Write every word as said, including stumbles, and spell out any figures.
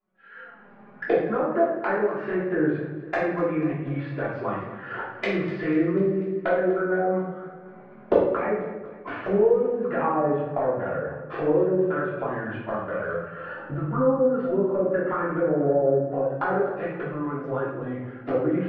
It's not that I don't think there's anybody in the East that's like insanely better than them. I Florida's guys are better. Florida's best players are better. The Bruins look like they're kind of in a lull, but I don't take the Bruins lightly. The Leafs